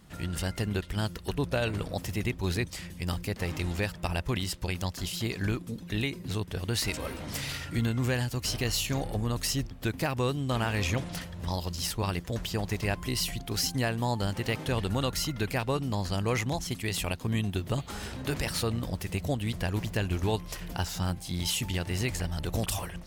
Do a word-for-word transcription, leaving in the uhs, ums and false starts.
Une vingtaine de plaintes au total ont été déposées. Une enquête a été ouverte par la police pour identifier le ou les auteurs de ces vols. Une nouvelle intoxication au monoxyde de carbone dans la région. Vendredi soir, les pompiers ont été appelés suite au signalement d'un détecteur de monoxyde de carbone dans un logement situé sur la commune de Bain. Deux personnes ont été conduites à l'hôpital de Lourdes afin d'y subir des examens de contrôle.